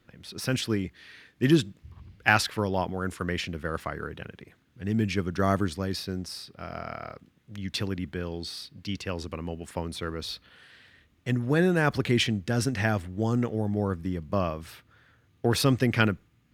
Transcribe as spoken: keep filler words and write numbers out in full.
claims. Essentially, they just ask for a lot more information to verify your identity. An image of a driver's license, uh, utility bills, details about a mobile phone service. And when an application doesn't have one or more of the above, or something kind of